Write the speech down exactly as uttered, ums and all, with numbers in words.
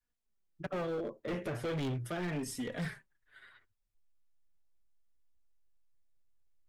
No, esta fue mi infancia.